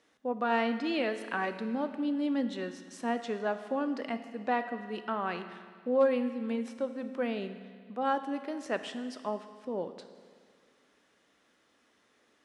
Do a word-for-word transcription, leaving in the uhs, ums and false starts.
For by ideas I do not mean images such as are formed at the back of the eye or in the midst of the brain, but the conceptions of thought.